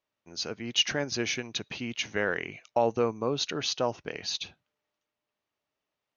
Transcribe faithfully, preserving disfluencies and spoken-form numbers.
of each transition to Peach vary, although most are stealth-based.